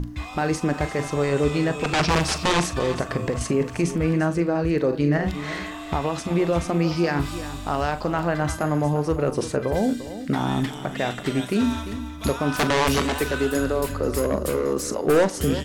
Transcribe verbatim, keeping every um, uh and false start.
Mali sme také svoje rodinné pobožnosti, svoje také besiedky sme ich nazývali, rodinné. A vlastne viedla som ich ja. Ale ako náhle nás Stano mohol zobrať so sebou na také aktivity, dokonca bolo, že napríklad jeden rok z, z osem